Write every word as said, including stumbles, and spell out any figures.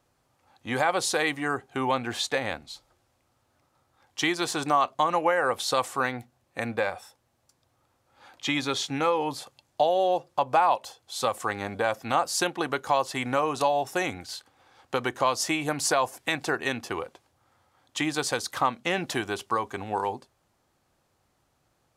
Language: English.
You have a Savior who understands. Jesus is not unaware of suffering and death. Jesus knows all about suffering and death, not simply because he knows all things, but because he himself entered into it. Jesus has come into this broken world.